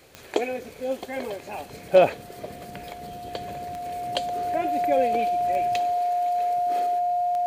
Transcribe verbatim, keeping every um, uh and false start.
When it was at Bill's grandmother's house. Huh. I'm just going to need you.